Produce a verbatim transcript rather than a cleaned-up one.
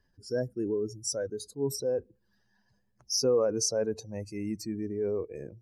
exactly what was inside this tool set. So I decided to make a YouTube video and